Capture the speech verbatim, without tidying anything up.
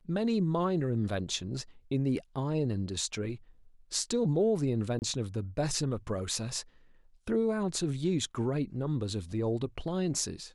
Many minor inventions in the iron industry, still more the invention of the Bessemer process, threw out of use great numbers of the old appliances.